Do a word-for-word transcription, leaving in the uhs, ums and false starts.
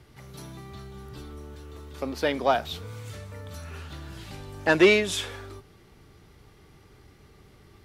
from the same glass. And these